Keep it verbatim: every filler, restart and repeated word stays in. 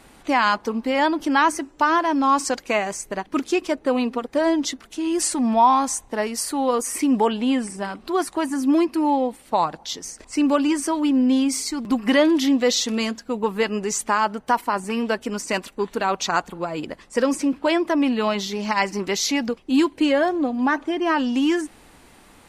Teatro, um piano que nasce para a nossa orquestra. Por que que é tão importante? Porque isso mostra, isso simboliza duas coisas muito fortes. Simboliza o início do grande investimento que o governo do estado está fazendo aqui no Centro Cultural Teatro Guaíra. Serão cinquenta milhões de reais investidos e o piano materializa